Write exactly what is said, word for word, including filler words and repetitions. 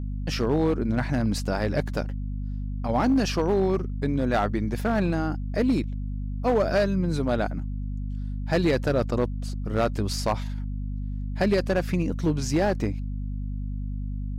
شعور إنه نحن بنستاهل أكتر، أو عندنا شعور إنه لاعبين دفاع لنا قليل أو أقل من زملائنا. هل يا ترى طلبت الراتب الصح؟ هل يا ترى فيني أطلب زيادة